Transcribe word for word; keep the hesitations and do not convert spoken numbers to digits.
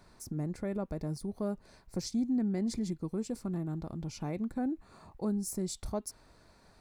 Mantrailer bei der Suche verschiedene menschliche Gerüche voneinander unterscheiden können und sich trotz